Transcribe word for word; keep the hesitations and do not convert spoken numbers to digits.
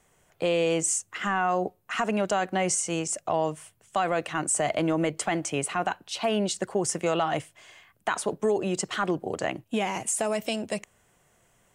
is how having your diagnosis of thyroid cancer in your mid-twenties, how that changed the course of your life. That's what brought you to paddleboarding. Yeah, so I think the